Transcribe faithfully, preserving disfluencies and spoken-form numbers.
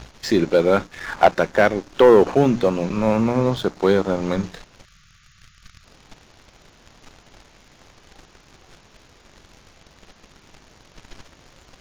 difícil, ¿verdad? Atacar todo junto, no, no, no, no se puede realmente.